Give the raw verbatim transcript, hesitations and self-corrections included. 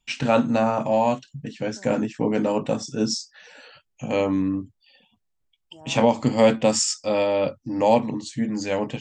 strandnaher Ort. Ich weiß gar nicht, wo genau das ist. Ähm, Ich habe Ja. auch gehört, dass äh, Norden und Süden sehr